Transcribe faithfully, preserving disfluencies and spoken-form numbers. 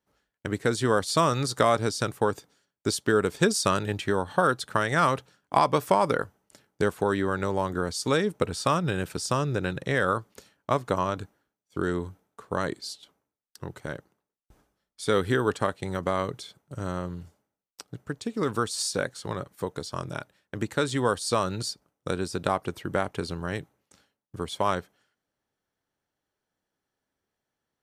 And because you are sons, God has sent forth the Spirit of his Son into your hearts, crying out, Abba, Father. Therefore you are no longer a slave, but a son, and if a son, then an heir of God through Christ. Okay. So here we're talking about um, in particular verse six. I want to focus on that. And because you are sons, that is adopted through baptism, right? Verse five.